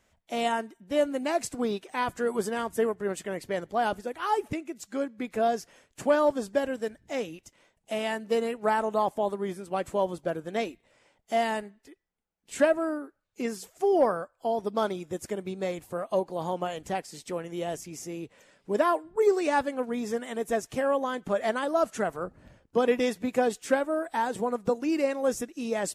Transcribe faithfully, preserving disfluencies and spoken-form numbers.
And then the next week, after it was announced they were pretty much going to expand the playoff, he's like, I think it's good because twelve is better than eight. And then it rattled off all the reasons why twelve was better than eight. And Trevor is for all the money that's going to be made for Oklahoma and Texas joining the S E C without really having a reason. And it's as Caroline put, and I love Trevor, but it is because Trevor, as one of the lead analysts at E S